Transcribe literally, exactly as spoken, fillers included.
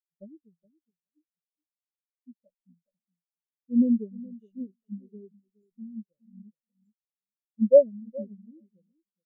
very, very, very remembering the truth and the way that you stand there and then, and then,